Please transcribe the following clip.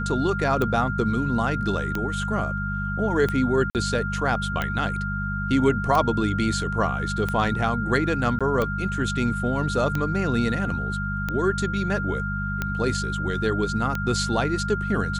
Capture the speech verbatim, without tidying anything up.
to look out about the moonlight glade or scrub, or if he were to set traps by night, he would probably be surprised to find how great a number of interesting forms of mammalian animals were to be met with in places where there was not the slightest appearance